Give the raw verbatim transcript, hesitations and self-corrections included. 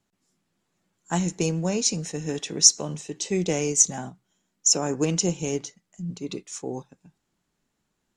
I have been waiting for her to respond for two days now, so I went ahead and did it for her.